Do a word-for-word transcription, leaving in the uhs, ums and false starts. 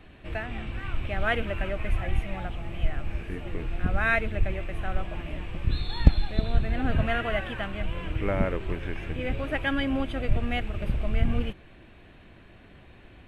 Que a varios le cayó pesadísimo la comida. Sí, pues. A varios le cayó pesado la comida. Pero bueno, tenemos que comer algo de aquí también. Claro, pues sí. Y después acá no hay mucho que comer porque su comida es muy difícil.